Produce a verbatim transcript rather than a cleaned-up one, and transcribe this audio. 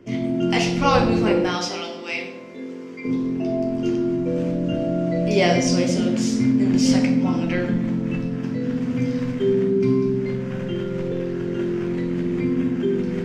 I should probably move my mouse out of the way. Yeah, this way, so it's in the second monitor.